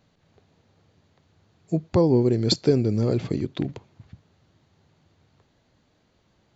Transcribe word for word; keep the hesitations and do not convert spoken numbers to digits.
упал во время стенда на альфа youtube